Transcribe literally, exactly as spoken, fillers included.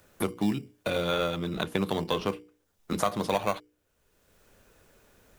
ليفربول آه، من ألفين وتمنتاشر، من ساعه ما صلاح راح